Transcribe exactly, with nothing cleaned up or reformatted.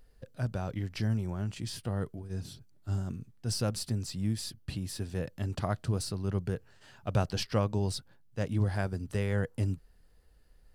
about your journey. Why don't you start with um, the substance use piece of it and talk to us a little bit about the struggles that you were having there and